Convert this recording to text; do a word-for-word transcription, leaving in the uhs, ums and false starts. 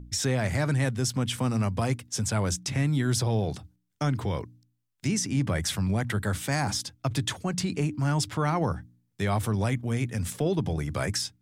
say I haven't had this much fun on a bike since I was ten years old, unquote. These e-bikes from Lectric are fast, up to twenty-eight miles per hour. They offer lightweight and foldable e-bikes,